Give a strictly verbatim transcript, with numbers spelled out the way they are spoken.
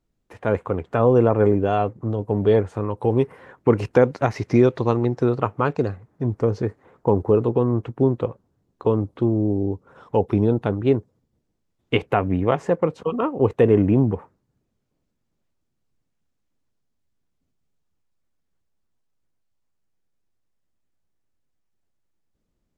está desconectado de la realidad, no conversa, no come, porque está asistido totalmente de otras máquinas. Entonces, concuerdo con tu punto, con tu opinión también. ¿Está viva esa persona o está en el limbo?